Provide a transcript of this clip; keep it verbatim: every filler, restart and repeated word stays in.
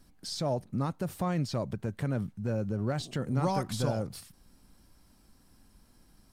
salt, not the fine salt, but the kind of the the restaurant, not rock the, salt. The,